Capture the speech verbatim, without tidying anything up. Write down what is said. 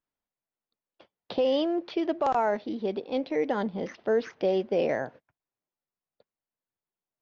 came to the bar he had entered on his first day there.